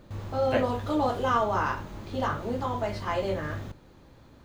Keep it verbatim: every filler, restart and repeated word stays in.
เออรถก็รถเราอ่ะทีหลังไม่ต้องไปใช้เลยนะ